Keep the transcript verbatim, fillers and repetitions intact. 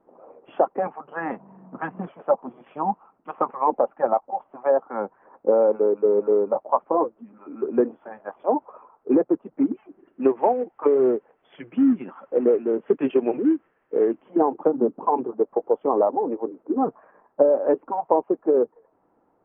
chacun voudrait rester sur sa position, tout simplement parce que la course vers euh, le, le, le, la croissance, l'industrialisation, les petits pays ne vont que subir le, le, cette hégémonie euh, qui est en train de prendre des proportions à l'avant au niveau du climat. Euh, est-ce qu'on pensait que